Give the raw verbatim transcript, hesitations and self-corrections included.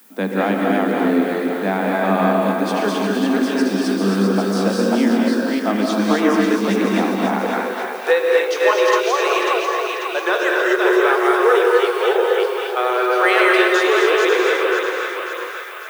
that drive by our grave, that, uh, that this church has been in existence for about seven years. Um, it's crazy to think about that. Then in twenty twenty, another group of about forty people uh, crammed into